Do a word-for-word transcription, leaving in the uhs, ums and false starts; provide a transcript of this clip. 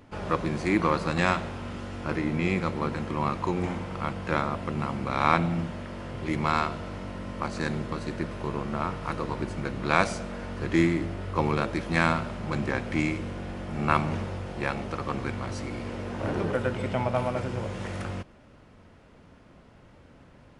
provinsi bahwasanya hari ini Kabupaten Tulungagung ada penambahan lima pasien positif corona atau COVID sembilan belas. Jadi kumulatifnya menjadi enam yang terkonfirmasi. Itu berada di kecamatan mana saja, Pak?